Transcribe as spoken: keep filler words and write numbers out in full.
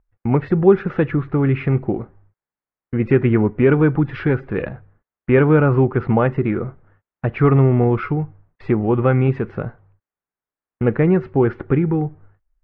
Мы все больше сочувствовали щенку. Ведь это его первое путешествие, первая разлука с матерью, а черному малышу всего два месяца. Наконец поезд прибыл,